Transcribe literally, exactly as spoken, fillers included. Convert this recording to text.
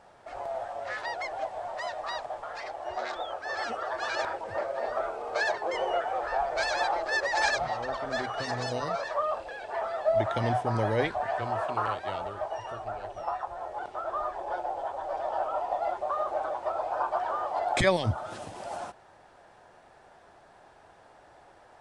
Be coming from the right? Coming from the right, yeah. They're circling back here. Kill him.